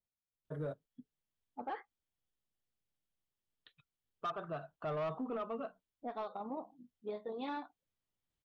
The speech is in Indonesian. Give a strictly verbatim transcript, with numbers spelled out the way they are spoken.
Gak? Apa? Pakat gak? Kalau aku kenapa gak? Ya kalau kamu biasanya